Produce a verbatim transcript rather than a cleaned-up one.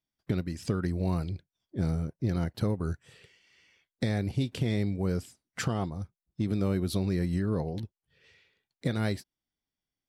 going to be thirty-one uh, in October. And he came with trauma, even though he was only a year old. And I